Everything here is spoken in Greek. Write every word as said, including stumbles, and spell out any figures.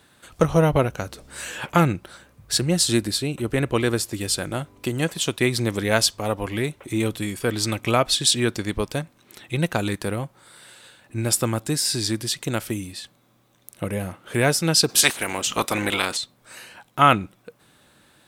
Προχωράω παρακάτω. Αν σε μια συζήτηση, η οποία είναι πολύ ευαίσθητη για σένα και νιώθεις ότι έχεις νευριάσει πάρα πολύ ή ότι θέλεις να κλάψεις ή οτιδήποτε, είναι καλύτερο να σταματήσεις τη συζήτηση και να φύγεις. Ωραία. Χρειάζεται να είσαι ψύχρεμος όταν μιλάς. Αν